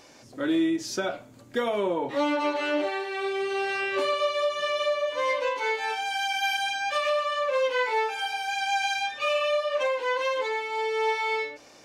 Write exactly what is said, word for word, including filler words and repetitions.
Ready, set, go!